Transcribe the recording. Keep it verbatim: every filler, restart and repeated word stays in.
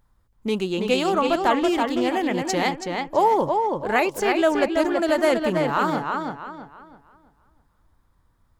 நீங்க எங்கேயோ ரொம்ப தள்ளி இருக்கீங்கன்னு நினைச்சேன். ஓ, ரைட் சைடுல உள்ள தெருமுனையில தான் இருக்கீங்களா?